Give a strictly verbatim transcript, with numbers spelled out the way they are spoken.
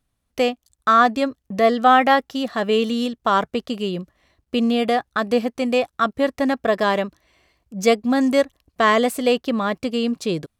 ത്തെ ആദ്യം ദൽവാഡ കി ഹവേലിയിൽ പാർപ്പിക്കുകയും പിന്നീട് അദ്ദേഹത്തിന്റെ അഭ്യർത്ഥനപ്രകാരം ജഗ്മന്ദിർ പാലസിലേക്ക് മാറ്റുകയും ചെയ്തു.